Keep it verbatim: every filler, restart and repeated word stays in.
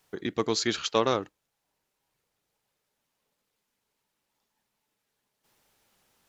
E para conseguires restaurar.